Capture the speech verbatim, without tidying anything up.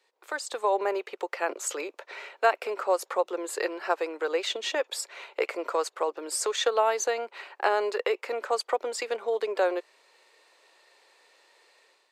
First of all, many people can't sleep. That can cause problems in having relationships, it can cause problems socialising, and it can cause problems even holding down a